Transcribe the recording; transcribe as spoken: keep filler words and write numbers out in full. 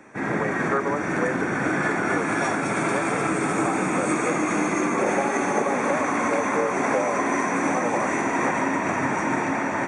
Wind turbulence, wind